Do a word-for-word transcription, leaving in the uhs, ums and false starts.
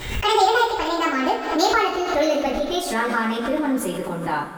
கடந்த இரண்டாயிரத்தி பதினைந்தாம் ஆண்டு நேபாளத்தில் தொழிலதிபர் ஹிதேஷ் ராம்ஹானை திருமணம் செய்து கொண்டார்.